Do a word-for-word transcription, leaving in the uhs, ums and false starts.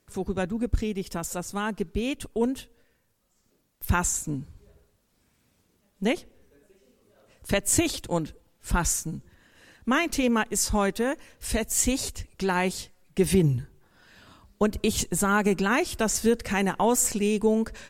worüber du gepredigt hast, das war Gebet und Fasten. Nicht? Verzicht und Fasten. Mein Thema ist heute Verzicht gleich Gewinn. Und ich sage gleich, das wird keine Auslegung